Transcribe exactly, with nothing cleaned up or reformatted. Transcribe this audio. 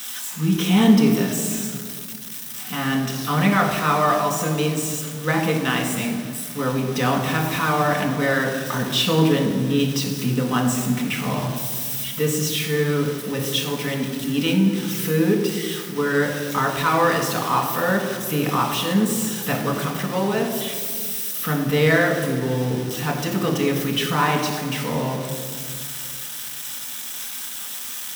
we can do this. And owning our power also means recognizing where we don't have power and where our children need to be the ones in control. This is true with children eating food, where our power is to offer the options that we're comfortable with. From there, we will have difficulty if we try to control